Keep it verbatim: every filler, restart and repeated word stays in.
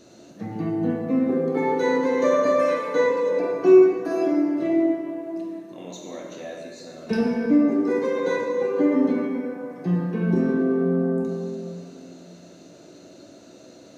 Almost more a jazzy sound.